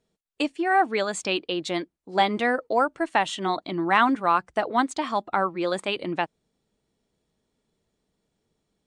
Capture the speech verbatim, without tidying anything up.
If you're a real estate agent, lender, or professional in Round Rock that wants to help our real estate investors